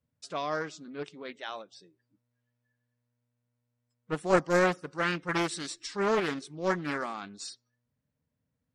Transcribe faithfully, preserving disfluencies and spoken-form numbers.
stars in the Milky Way galaxy. Before birth, the brain produces trillions more neurons